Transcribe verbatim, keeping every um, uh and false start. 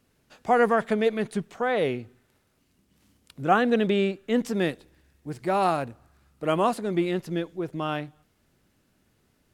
Part of our commitment to pray that I'm going to be intimate with God, but I'm also going to be intimate with my